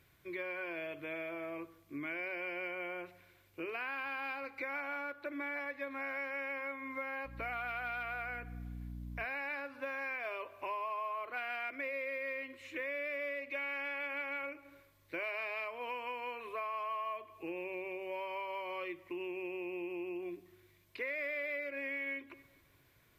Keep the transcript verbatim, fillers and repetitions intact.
Gedel mes, lelket megy nem vetett, ezzel a reménységgel te hozzad, ó ajtunk. Kérünk,